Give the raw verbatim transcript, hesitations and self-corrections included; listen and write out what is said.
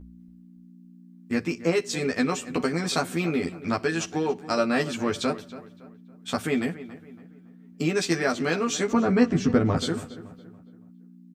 Γιατί έτσι είναι, ενώ το παιχνίδι σε αφήνει να παίζεις co-op αλλά να έχεις voice chat, σε αφήνει, είναι σχεδιασμένο σύμφωνα με τη Supermassive